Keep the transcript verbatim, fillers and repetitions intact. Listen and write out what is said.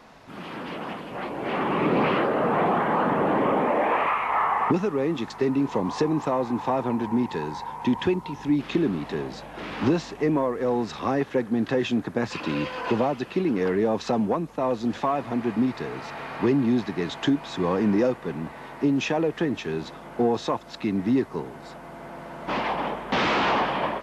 With a range extending from seven thousand five hundred meters to twenty-three kilometers, this M R L's high fragmentation capacity provides a killing area of some one thousand five hundred meters when used against troops who are in the open, in shallow trenches or soft-skin vehicles.